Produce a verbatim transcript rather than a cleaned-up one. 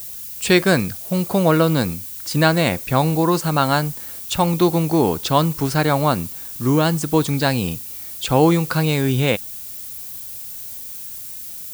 최근 홍콩 언론은 지난해 병고로 사망한 청도군구 전 부사령원 루안즈보 중장이 저우융캉에 의해